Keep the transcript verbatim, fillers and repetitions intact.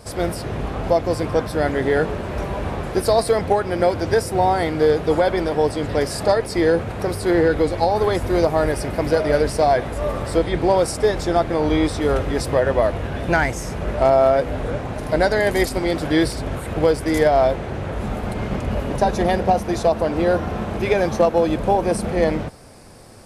Buckles and clips are under here. It's also important to note that this line, the, the webbing that holds you in place, starts here, comes through here, goes all the way through the harness and comes out the other side. So if you blow a stitch, you're not going to lose your, your spreader bar. Nice. Uh, another innovation that we introduced was the, uh, you touch your hand to pass the leash off on here. If you get in trouble, you pull this pin,